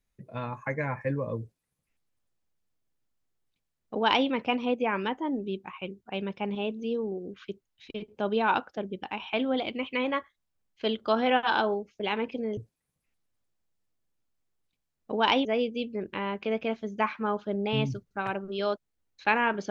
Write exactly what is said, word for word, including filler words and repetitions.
يبقى حاجة حلوة أوي. هو اي مكان هادي عامة بيبقى حلو، اي مكان هادي وفي في الطبيعة اكتر بيبقى حلو، لان احنا هنا في القاهرة او في الاماكن ال- هو اي زي دي بنبقى كده كده في الزحمة وفي الناس مم. وفي العربيات. فانا